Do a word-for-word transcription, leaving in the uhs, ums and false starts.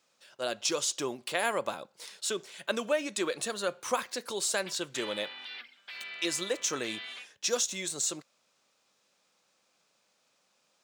that I just don't care about. So, and the way you do it, in terms of a practical sense of doing it, is literally just using some